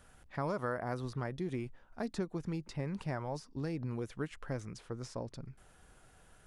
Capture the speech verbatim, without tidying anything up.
However, as was my duty, I took with me ten camels laden with rich presents for the Sultan.